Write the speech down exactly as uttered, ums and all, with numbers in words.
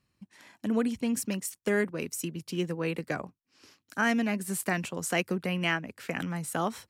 And what he thinks makes third wave C B T the way to go. I'm an existential psychodynamic fan myself,